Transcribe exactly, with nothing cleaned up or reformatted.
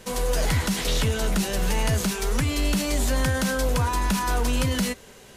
Sugar, there's a reason why we live.